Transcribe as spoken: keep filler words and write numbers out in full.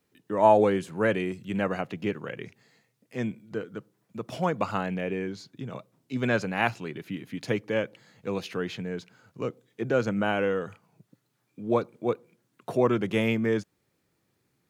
you're always ready. You never have to get ready. And the the the point behind that is, you know, even as an athlete, if you if you take that illustration is, look, it doesn't matter what what quarter the game is.